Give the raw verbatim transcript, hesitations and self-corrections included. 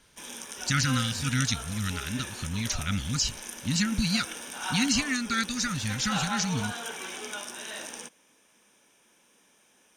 加上呢，喝点酒又是男的，很容易扯来毛气。年轻人不一样，年轻人大家都上学，上学的时候我们